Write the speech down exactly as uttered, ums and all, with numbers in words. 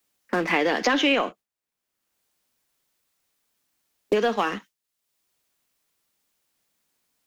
港台的张学友、刘德华。